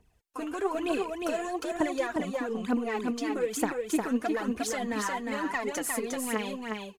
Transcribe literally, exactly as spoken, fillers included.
คุณก็รู้นี่เรื่องที่ภรรยาของคุณทำงานอยู่ที่บริษัทที่คุณกำลังพิจารณาเรื่องการจัดซื้อยังไง